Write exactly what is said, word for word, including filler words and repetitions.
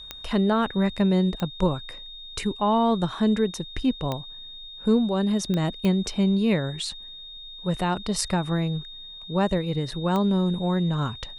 cannot recommend a book to all the hundreds of people whom one has met in ten years without discovering whether it is well known or not.